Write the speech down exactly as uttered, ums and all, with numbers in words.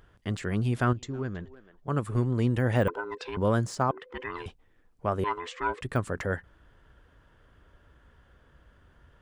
Entering, he found two women, one of whom leaned her head upon the table and sobbed bitterly, while the other strove to comfort her.